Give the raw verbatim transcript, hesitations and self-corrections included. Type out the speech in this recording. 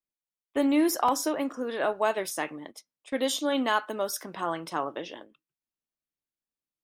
The news also included a weather segment, traditionally not the most compelling television.